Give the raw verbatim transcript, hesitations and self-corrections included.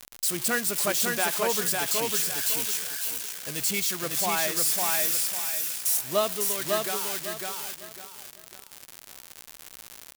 So he turns the question so he turns back, the question over, back over to the teacher. And the teacher replies, the teacher replies love the Lord, love your, God. The Lord your God.